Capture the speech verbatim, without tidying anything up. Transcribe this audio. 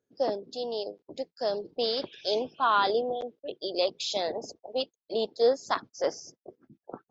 continued to compete in parliamentary elections with little success.